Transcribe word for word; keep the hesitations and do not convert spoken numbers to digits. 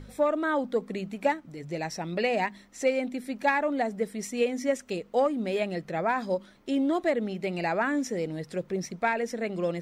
De forma autocrítica, desde la Asamblea se identificaron las deficiencias que hoy mellan el trabajo y no permiten el avance de nuestros principales renglones